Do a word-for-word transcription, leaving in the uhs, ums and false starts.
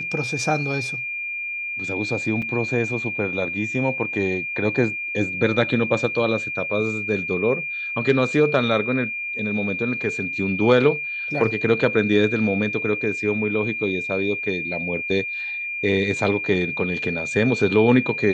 procesando eso. Pues Augusto, ha sido un proceso súper larguísimo porque creo que es, es verdad que uno pasa todas las etapas del dolor, aunque no ha sido tan largo en el, en el momento en el que sentí un duelo, Claro, porque creo que aprendí desde el momento, creo que he sido muy lógico y he sabido que la muerte eh, es algo que, con el que nacemos, es lo único que